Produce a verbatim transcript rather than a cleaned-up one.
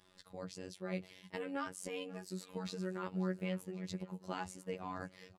courses, right? And I'm not saying that those courses are not more advanced than your typical classes. They are,